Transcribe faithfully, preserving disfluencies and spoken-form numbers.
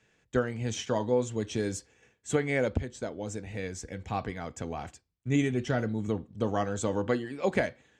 during his struggles, which is swinging at a pitch that wasn't his and popping out to left. Needed to try to move the, the runners over. But you're okay.